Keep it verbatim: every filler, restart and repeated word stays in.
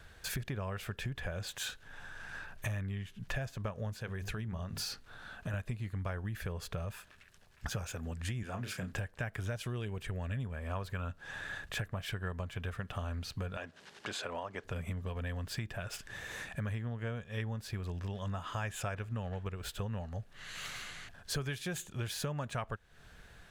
It's fifty dollars for two tests. And you test about once every three months. And I think you can buy refill stuff. So I said, well, geez, I'm just going to check that because that's really what you want anyway. I was going to check my sugar a bunch of different times, but I just said, well, I'll get the hemoglobin A one C test. And my hemoglobin A one C was a little on the high side of normal, but it was still normal. So there's just, there's so much opportunity.